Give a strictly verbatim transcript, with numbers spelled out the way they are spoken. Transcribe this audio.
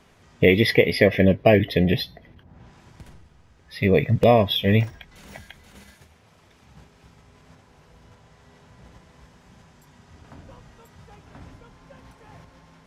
Yeah, you just get yourself in a boat and just see what you can blast, really.